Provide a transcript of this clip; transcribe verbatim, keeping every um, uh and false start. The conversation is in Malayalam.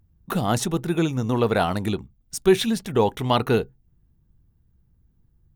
ആശുപത്രികളിൽ നിന്നുള്ളവരാണെങ്കിലും സ്പെഷ്യലിസ്റ്റ് ഡോക്ടർമാർക്ക്